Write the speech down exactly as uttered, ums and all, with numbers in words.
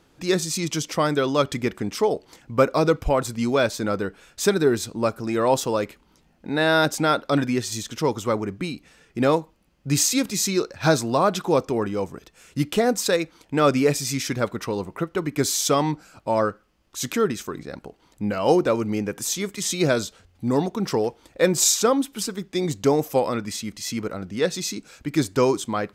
The S E C is just trying their luck to get control, but other parts of the U S and other senators, luckily, are also like, nah, it's not under the S E C's control, because why would it be? You know, the C F T C has logical authority over it. You can't say, no, the S E C should have control over crypto because some are securities, for example. No, that would mean that the C F T C has normal control, and some specific things don't fall under the C F T C but under the S E C, because those might